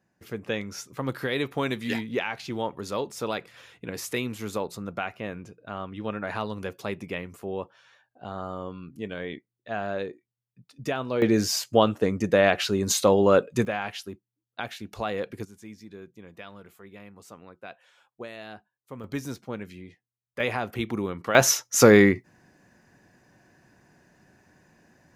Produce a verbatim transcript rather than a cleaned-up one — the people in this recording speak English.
different things. From a creative point of view, yeah. you actually want results. So like, you know, Steam's results on the back end, um, you want to know how long they've played the game for. Um, you know, uh, download is one thing. Did they actually install it? Did they actually actually play it? Because it's easy to, you know, download a free game or something like that. Where from a business point of view, they have people to impress. So